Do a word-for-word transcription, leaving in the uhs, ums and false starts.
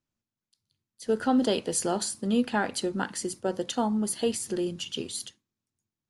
To accommodate this loss, the new character of Max's brother Tom was hastily introduced.